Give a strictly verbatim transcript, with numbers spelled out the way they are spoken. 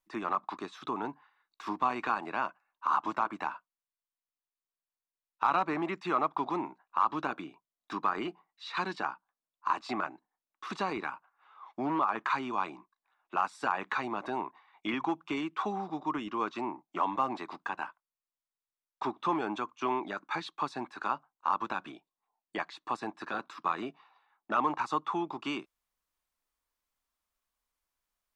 에미레이트 연합국의 수도는 두바이가 아니라 아부다비다. 아랍에미리트 연합국은 아부다비, 두바이, 샤르자, 아지만, 푸자이라, 움 알카이와인, 라스 알카이마 등 일곱 개의 토후국으로 이루어진 연방제 국가다. 국토 면적 중 약 팔십 퍼센트가 아부다비, 약 십 퍼센트가 두바이, 남은 다섯 토후국이